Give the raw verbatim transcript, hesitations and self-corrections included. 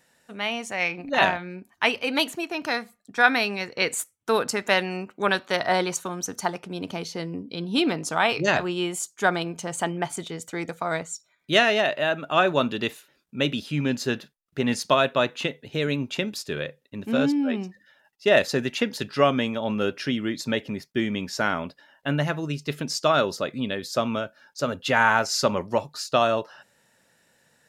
Amazing. Yeah. Um, I, it makes me think of drumming. It's thought to have been one of the earliest forms of telecommunication in humans, right? Yeah. We use drumming to send messages through the forest. Yeah, yeah. Um, I wondered if maybe humans had been inspired by chimp, hearing chimps do it in the first mm. place. Yeah, so the chimps are drumming on the tree roots, making this booming sound, and they have all these different styles. Like, you know, some are some are jazz, some are rock style.